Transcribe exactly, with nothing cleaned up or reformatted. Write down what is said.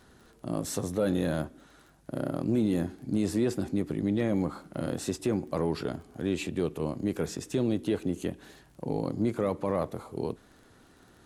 создания ныне неизвестных, неприменяемых систем оружия. Речь идет о микросистемной технике, о микроаппаратах. Вот.